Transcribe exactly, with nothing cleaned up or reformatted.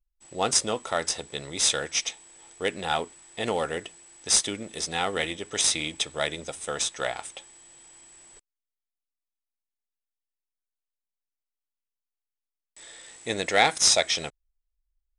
Once note cards have been researched, written out, and ordered, the student is now ready to proceed to writing the first draft. In the Drafts section of